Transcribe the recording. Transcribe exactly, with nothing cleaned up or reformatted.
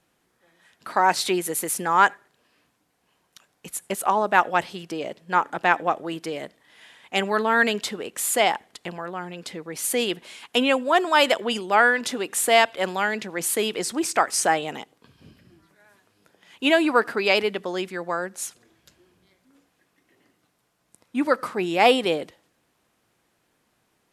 Christ Jesus. It's not, it's, it's all about what he did, not about what we did. And we're learning to accept, and we're learning to receive. And you know, one way that we learn to accept and learn to receive is we start saying it. You know, you were created to believe your words. You were created